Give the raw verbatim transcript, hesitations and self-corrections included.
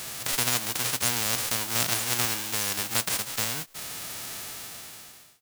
بيلعب ماتشات تانية أصلا، لا أهله لل- للمكسب، فاهم.